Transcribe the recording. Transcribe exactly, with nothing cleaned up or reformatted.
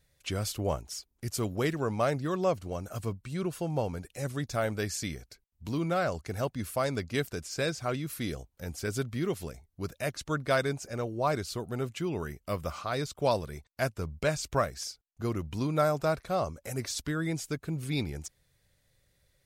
Just once. It's a way to remind your loved one of a beautiful moment every time they see it. Blue Nile can help you find the gift that says how you feel and says it beautifully, with expert guidance and a wide assortment of jewelry of the highest quality at the best price. Go to Blue Nile dot com and experience the convenience.